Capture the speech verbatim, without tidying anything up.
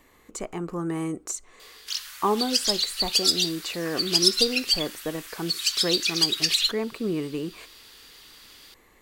to implement almost like second nature money saving tips that have come straight from my Instagram community.